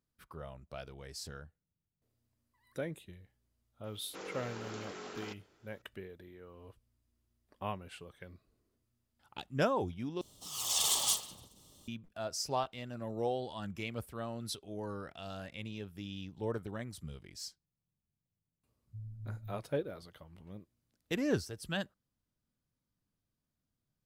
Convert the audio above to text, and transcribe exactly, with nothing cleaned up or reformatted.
You've grown, by the way, sir. Thank you. I was trying to not be neckbeardy or Amish looking. Uh, no, you look... Uh, slot in in a role on Game of Thrones or uh, any of the Lord of the Rings movies. I'll take that as a compliment. It is. It's meant...